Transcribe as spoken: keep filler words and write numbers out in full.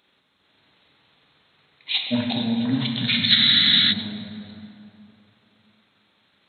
Сколько рублей в тысячу?